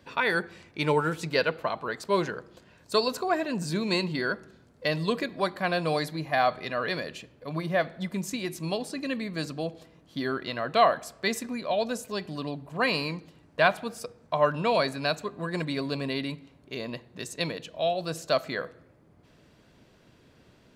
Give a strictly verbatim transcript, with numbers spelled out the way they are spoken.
higher in order to get a proper exposure. So let's go ahead and zoom in here and look at what kind of noise we have in our image. And we have, you can see it's mostly going to be visible here in our darks. Basically all this like little grain, that's what's our noise, and that's what we're going to be eliminating in this image, all this stuff here.